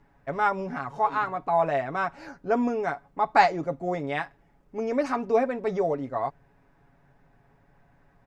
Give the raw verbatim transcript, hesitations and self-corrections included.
แต่มากมึงหาข้ออ้างมาตอแหลมากแล้วมึงอ่ะมาแปะอยู่กับกูอย่างเงี้ยมึงยังไม่ทำตัวให้เป็นประโยชน์อีกเหรอ